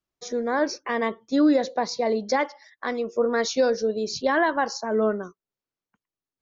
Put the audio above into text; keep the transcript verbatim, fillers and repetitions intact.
Professionals en actiu i especialitzats en informació judicial a Barcelona.